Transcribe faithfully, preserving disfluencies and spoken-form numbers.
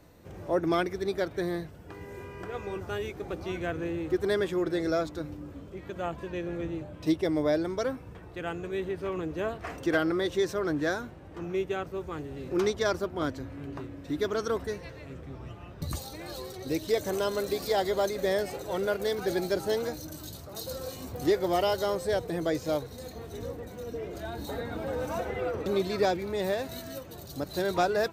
और डिमांड कितनी करते हैं? मुल तो जी एक पच्ची कर दे जी। कितने में छोड़ देंगे लास्ट? एक दस दे दूंगे जी। ठीक है। मोबाइल नंबर चौरानवे छे सौ उनंजा चौरानवे छे सौ उनंजा उन्नी चार सौ पाँच जी। उन्नी चार सौ पाँच। ठीक है ब्रदर, ओके। देखिए खन्ना मंडी की आगे वाली भैंस, ऑनर नेम देविंदर सिंह, ये गवारा गांव से आते हैं भाई साहब। नीली रावी में है, मत्थे में बाल है,